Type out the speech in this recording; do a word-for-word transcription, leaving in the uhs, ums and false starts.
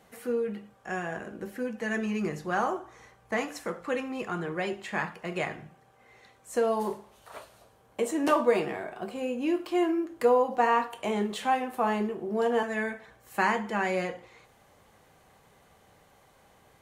food, uh, the food that I'm eating as well. Thanks for putting me on the right track again. So it's a no-brainer, okay? You can go back and try and find one other fad diet